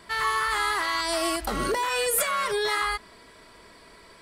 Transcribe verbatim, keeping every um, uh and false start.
Amazing life.